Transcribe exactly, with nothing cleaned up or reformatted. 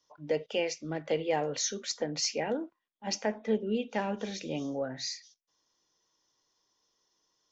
Poc d'aquest material substancial ha estat traduït a altres llengües.